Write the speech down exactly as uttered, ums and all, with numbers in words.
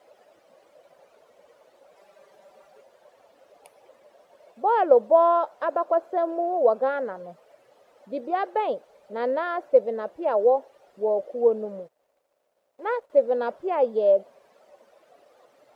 Bọọlụ bọ abakwasɛm wɔ Ghana no, dibea bɛn na na Stephen Appiah wɔ wɔ kuo no mu. Na Stephen Appiah yɛ